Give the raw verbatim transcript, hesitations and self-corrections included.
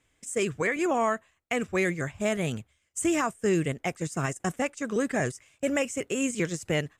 See where you are and where you're heading. See how food and exercise affect your glucose. It makes it easier to spend